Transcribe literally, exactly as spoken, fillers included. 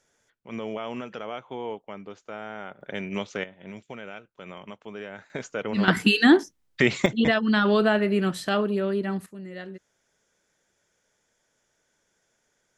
Cuando va uno al trabajo o cuando está en, no sé, en un funeral, pues no, no podría estar ¿Te uno. imaginas Sí, ir a una boda de dinosaurio, ir a un funeral de...